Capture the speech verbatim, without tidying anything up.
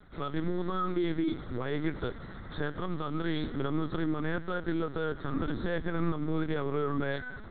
പതിമൂന്നാം തീയതി വൈകിട്ട് ക്ഷേത്രം തന്ത്രി ബ്രഹ്മശ്രീ മനയത്താറ്റില്ലത്ത് ചന്ദ്രശേഖരൻ നമ്പൂതിരി അവരുടെ